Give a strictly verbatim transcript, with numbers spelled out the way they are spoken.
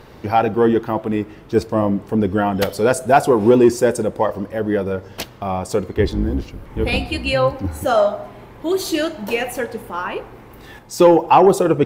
how to grow your company just from from the ground up. So that's that's what really sets it apart from every other uh, certification in the industry. You're Thank welcome. you, Gil. So who should get certified? So our certification